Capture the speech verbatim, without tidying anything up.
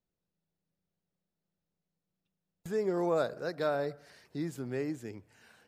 Or what? That guy, he's amazing.